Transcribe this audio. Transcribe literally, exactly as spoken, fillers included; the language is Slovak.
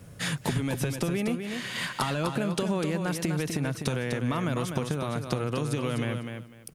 kúpime cestoviny, ale okrem toho jedna z tých vecí, na ktoré máme rozpočet a na ktoré rozdeľujeme